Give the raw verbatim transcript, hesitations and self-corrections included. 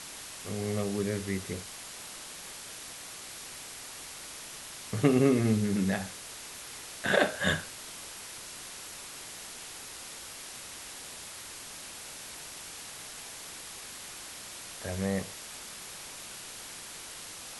موجودة في بيتي. لا. تمام.